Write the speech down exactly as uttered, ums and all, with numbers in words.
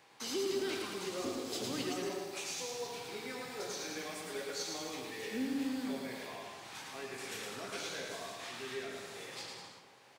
縮んでない感じがすごいですね。微妙には縮んでますけど、やっぱり締まるんで、表面があれですけど、中自体は入れれなくて。